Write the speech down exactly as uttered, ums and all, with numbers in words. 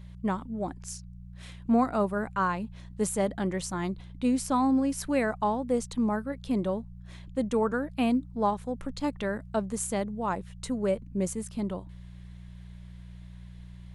not once. Moreover, I, the said undersigned, do solemnly swear all this to Margaret Kendall, the daughter and lawful protector of the said wife, to wit, Missus Kendall.